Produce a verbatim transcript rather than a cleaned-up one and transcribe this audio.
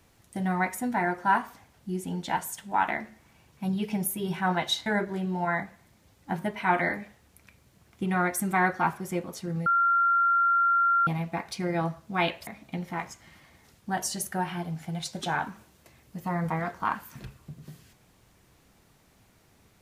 the Norwex EnviroCloth using just water. And you can see how much terribly more of the powder the Norwex EnviroCloth was able to remove antibacterial wipe. In fact, let's just go ahead and finish the job with our EnviroCloth.